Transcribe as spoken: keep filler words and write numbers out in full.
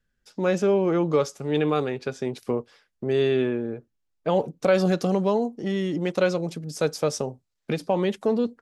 Mas eu, eu gosto, minimamente, assim, tipo, me... É um, traz um retorno bom e, e me traz algum tipo de satisfação. Principalmente quando